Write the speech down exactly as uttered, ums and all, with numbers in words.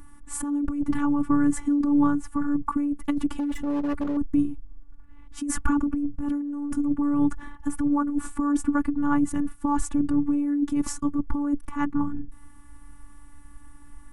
Celebrated, however, as Hilda was for her great educational record with B. She's probably better known to the world as the one who first recognized and fostered the rare gifts of the poet Caedmon.